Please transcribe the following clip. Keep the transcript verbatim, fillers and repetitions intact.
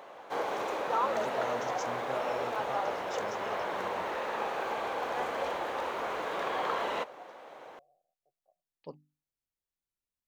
と